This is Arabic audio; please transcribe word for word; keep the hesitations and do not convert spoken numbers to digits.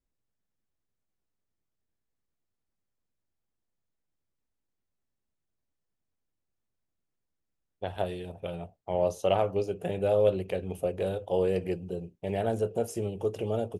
ده حقيقة فعلا. هو الصراحة الجزء التاني ده هو اللي كان مفاجأة قوية جدا. يعني أنا ذات نفسي من كتر ما أنا